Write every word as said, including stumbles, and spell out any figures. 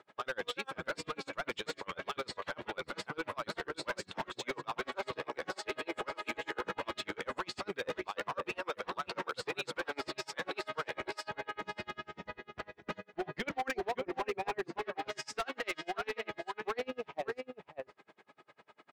Minor achievement investment strategist from Atlanta's Financial Investment Advisors, where they talk to you about investing and saving for the future. Brought to you every Sunday by R B M of Atlanta, Mercedes-Benz, Sandy Springs. Well, good morning and welcome to Money Matters here on Sunday morning. Spring has